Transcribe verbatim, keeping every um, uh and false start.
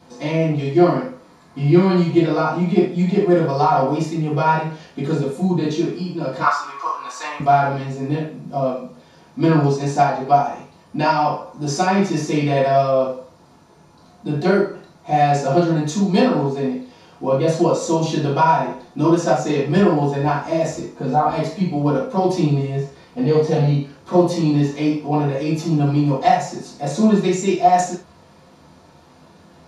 and your urine. Your urine, you get a lot, you get you get rid of a lot of waste in your body because the food that you're eating are constantly putting the same vitamins and uh, minerals inside your body. Now, the scientists say that uh, the dirt has one hundred two minerals in it. Well, guess what? So should the body. Notice I said minerals and not acid, because I'll ask people what a protein is, and they'll tell me protein is eight, one of the eighteen amino acids. As soon as they say acid,